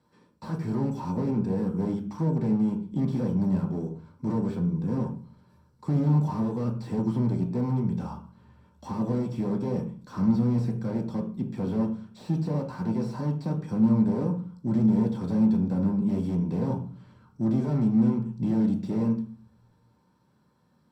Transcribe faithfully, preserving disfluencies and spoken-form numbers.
다 괴로운 과거인데 왜 이 프로그램이 인기가 있느냐고 물어보셨는데요. 그 이유는 과거가 재구성되기 때문입니다. 과거의 기억에 감성의 색깔이 덧입혀져 실제와 다르게 살짝 변형되어 우리 뇌에 저장이 된다는 얘기인데요. 우리가 믿는 리얼리티엔